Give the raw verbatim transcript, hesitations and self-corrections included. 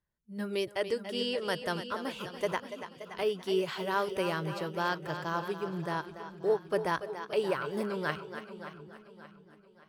ꯅꯨꯃꯤꯠ ꯑꯗꯨꯒꯤ ꯃꯇꯝ ꯑꯃꯍꯦꯛꯇꯗ ꯑꯩꯒꯤ ꯍꯔꯥꯎ ꯇꯌꯥꯝꯖꯕ ꯀꯥꯀꯥꯕꯨ ꯌꯨꯝꯗ ꯑꯣꯛꯄꯗ ꯑꯩ ꯌꯥꯝꯅ ꯅꯨꯡꯉꯥꯏ꯫